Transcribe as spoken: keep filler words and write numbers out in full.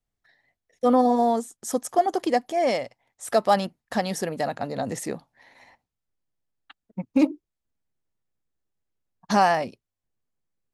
その、卒コンの時だけスカパに加入するみたいな感じなんですよ。はい。